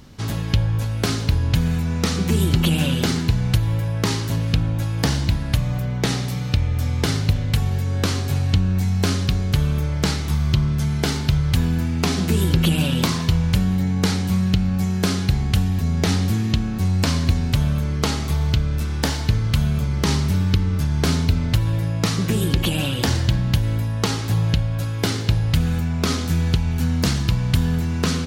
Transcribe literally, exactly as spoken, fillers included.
Be gay. Be gay. Be gay.